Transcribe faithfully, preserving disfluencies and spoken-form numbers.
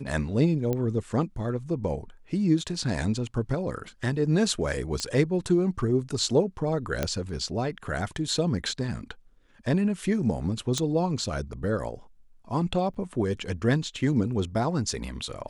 and leaning over the front part of the boat, he used his hands as propellers, and in this way was able to improve the slow progress of his light craft to some extent, and in a few moments was alongside the barrel, on top of which a drenched human was balancing himself.